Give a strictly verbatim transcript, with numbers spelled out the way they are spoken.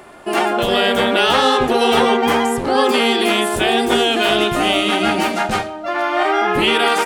Len nám splnili sen veľký.